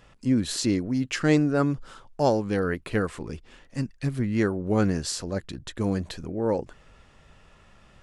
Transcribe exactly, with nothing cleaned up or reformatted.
You see, we train them all very carefully, and every year one is selected to go into the world.